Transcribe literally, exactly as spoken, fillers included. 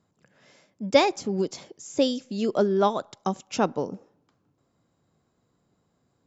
That would save you a lot of trouble.